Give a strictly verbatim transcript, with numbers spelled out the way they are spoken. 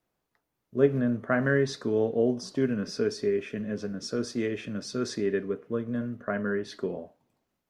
Lignan Primary School Old Student Association is an association associated with Lignan Primary School.